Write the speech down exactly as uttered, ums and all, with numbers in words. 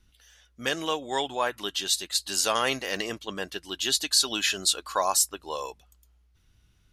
Menlo Worldwide Logistics designed and implemented logistics solutions across the globe.